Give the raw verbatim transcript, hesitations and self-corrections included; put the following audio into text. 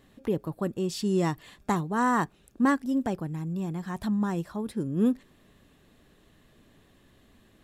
เปรียบกับคนเอเชียแต่ว่ามากยิ่งไปกว่านั้นเนี่ยนะคะทำไมเขาถึง